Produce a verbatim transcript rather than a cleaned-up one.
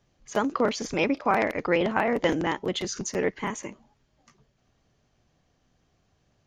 Some courses may require a grade higher than that which is considered passing.